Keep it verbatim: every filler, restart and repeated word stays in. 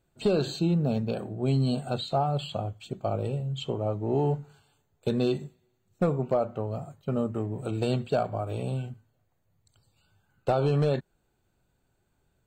ဖြစ်စည်းနိုင်တဲ့ဝိညာဉ်အစားအစာဖြစ်ပါတယ်ဆိုတာကိုဒီနေ့နှုတ်ကပတ်တော်ကကျွန်တော်တို့ကိုအလင်းပြပါတယ်ဒါပေမဲ့